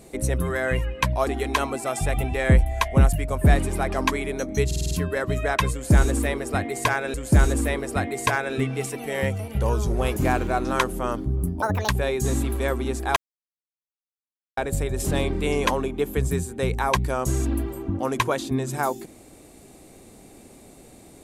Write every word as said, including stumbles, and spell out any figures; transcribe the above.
temporary. All of your numbers are secondary. When I speak on facts, it's like I'm reading a bitch. Cherries rappers who sound the same, it's like they silently, who sound the same, it's like they silently disappearing. Those who ain't got it, I learn from. Failures and see various outcomes. Gotta say the same thing, only difference is they outcome. Only question is how.